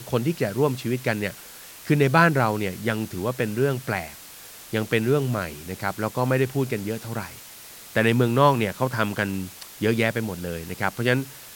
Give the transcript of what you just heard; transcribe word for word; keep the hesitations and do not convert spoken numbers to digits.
คนที่จะร่วมชีวิตกันเนี่ยคือในบ้านเราเนี่ยยังถือว่าเป็นเรื่องแปลกยังเป็นเรื่องใหม่นะครับแล้วก็ไม่ได้พูดกันเยอะเท่าไหร่แต่ในเมืองนอกเนี่ยเขาทำกันเยอะแยะไปหมดเลยนะครับเพราะฉะนั้น